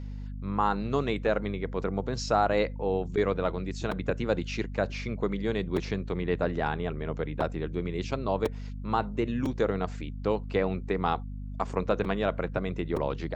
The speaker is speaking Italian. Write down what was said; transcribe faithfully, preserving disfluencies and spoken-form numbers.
ma non nei termini che potremmo pensare, ovvero della condizione abitativa di circa cinque milioni e duecentomila italiani, almeno per i dati del duemiladiciannove, ma dell'utero in affitto, che è un tema affrontato in maniera prettamente ideologica.